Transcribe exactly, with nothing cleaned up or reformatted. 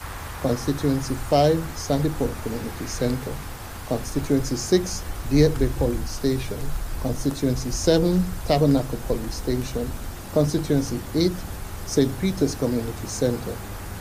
Constituency five, Sandyport Community Center. Constituency six, Dieppe Bay Police Station. Constituency seven, Tabernacle Police Station. Constituency eight, Saint Peter's Community Center.